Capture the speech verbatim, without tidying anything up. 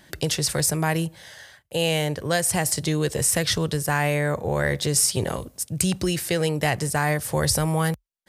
interest for somebody. And lust has to do with a sexual desire or just, you know, deeply feeling that desire for someone.